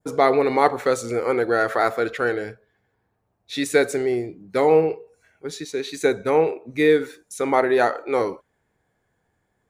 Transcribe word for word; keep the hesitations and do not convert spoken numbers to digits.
was by one of my professors in undergrad for athletic training. She said to me, don't, what she said? She said, don't give somebody the, no.